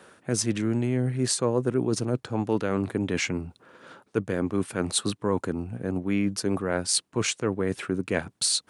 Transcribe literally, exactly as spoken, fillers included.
As he drew near, he saw that it was in a tumble-down condition. The bamboo fence was broken, and weeds and grass pushed their way through the gaps.